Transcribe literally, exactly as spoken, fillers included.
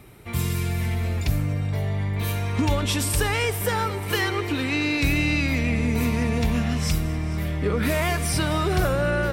Won't you say something, please? Your head's so high.